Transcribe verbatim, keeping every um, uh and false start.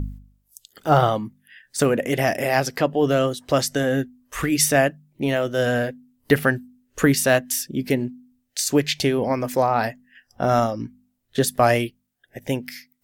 Um, so it it, ha- it has a couple of those, plus the preset, you know, the different presets you can switch to on the fly, um, just by, I think,